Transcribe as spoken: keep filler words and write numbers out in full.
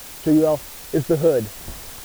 to you all is the hood.